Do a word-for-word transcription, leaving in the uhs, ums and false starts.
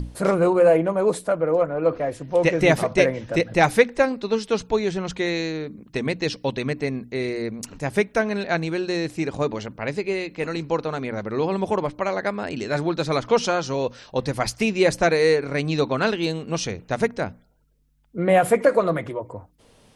cerros de Úbeda y no me gusta, pero bueno, es lo que hay. Supongo te, que te, es af- te, te, ¿Te afectan todos estos pollos en los que te metes o te meten? Eh, ¿Te afectan en, a nivel de decir, joder, pues parece que, que no le importa una mierda, pero luego a lo mejor vas para la cama y le das vueltas a las cosas o, o te fastidia estar eh, reñido con alguien? No sé, ¿te afecta? Me afecta cuando me equivoco.